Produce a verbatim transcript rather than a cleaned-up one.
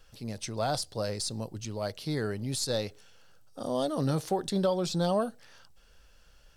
looking at your last place and what would you like here? And you say, oh, I don't know, fourteen dollars an hour.